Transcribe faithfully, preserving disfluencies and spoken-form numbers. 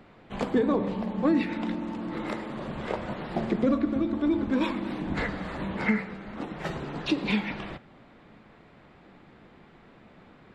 ¿Qué pedo? ¡Ay! ¿Qué pedo, qué pedo, qué pedo, qué pedo?